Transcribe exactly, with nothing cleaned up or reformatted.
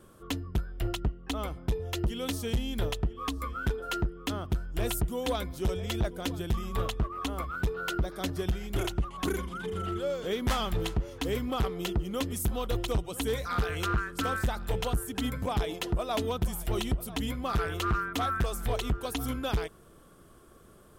Uh, Kilo Sheina. Uh, let's go Anjoli like Angelina. Uh, like Angelina. Hey mommy, hey mommy, you know be small doctor, but say I stop shako bossy be by. All I want is for you to be mine. Five plus four equals to nine.